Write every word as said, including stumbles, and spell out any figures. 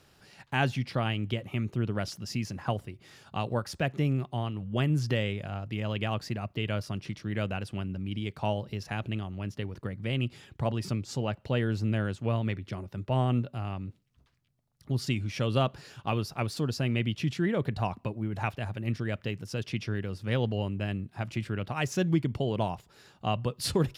as you try and get him through the rest of the season healthy. Uh, we're expecting on Wednesday, uh, the L A Galaxy to update us on Chicharito. That is when the media call is happening on Wednesday with Greg Vanney. Probably some select players in there as well, maybe Jonathan Bond. Um, We'll see who shows up. I was I was sort of saying maybe Chicharito could talk, but we would have to have an injury update that says Chicharito is available and then have Chicharito talk. I said we could pull it off, uh, but sort of